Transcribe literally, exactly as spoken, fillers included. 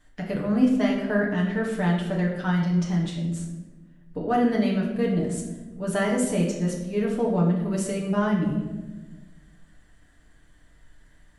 I could only thank her and her friend for their kind intentions. But what in the name of goodness was I to say to this beautiful woman who was sitting by me?